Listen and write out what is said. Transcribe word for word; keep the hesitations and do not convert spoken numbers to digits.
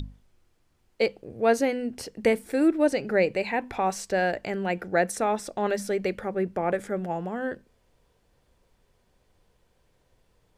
it wasn't, the food wasn't great. They had pasta and like red sauce. Honestly, they probably bought it from Walmart.